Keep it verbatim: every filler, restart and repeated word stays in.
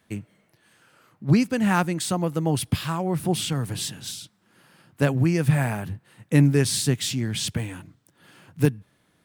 We've been having some of the most powerful services that we have had in this six-year span. The